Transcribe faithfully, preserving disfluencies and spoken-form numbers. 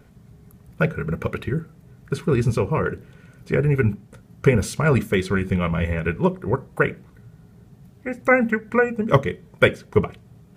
I could have been a puppeteer. This really isn't so hard. See, I didn't even paint a smiley face or anything on my hand. It looked, it worked great. It's time to play the... Okay, thanks. Goodbye.